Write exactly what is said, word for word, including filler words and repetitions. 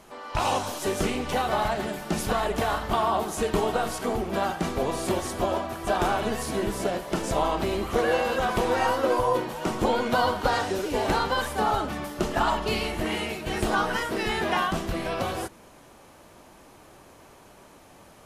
Av sig sin kavaj, sparka av sig båda skorna och så spottades ljuset. Sa min sköna får jag lov, hon var vacker och jag var stolt. Rak i ryggen som en skura.